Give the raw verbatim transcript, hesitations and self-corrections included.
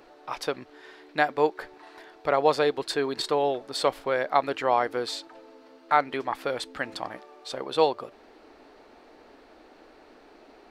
Atom netbook, but I was able to install the software and the drivers and do my first print on it, so it was all good.